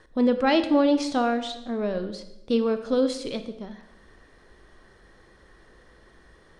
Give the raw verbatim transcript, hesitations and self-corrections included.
When the bright morning stars arose, they were close to Ithaca.